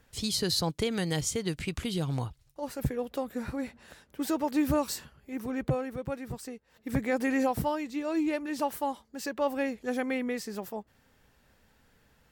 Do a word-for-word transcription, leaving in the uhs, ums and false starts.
fille se sentait menacée depuis plusieurs mois. Oh, ça fait longtemps que, oui, tout ça pour divorce. Il voulait pas, il veut pas divorcer. Il veut garder les enfants, il dit, oh, il aime les enfants. Mais c'est pas vrai, il a jamais aimé ses enfants.